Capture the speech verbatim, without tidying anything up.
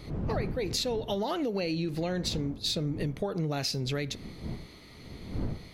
All right, great. So along the way, you've learned some some important lessons, right?